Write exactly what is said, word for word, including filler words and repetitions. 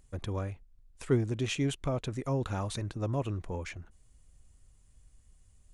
went away, through the disused part of the old house into the modern portion.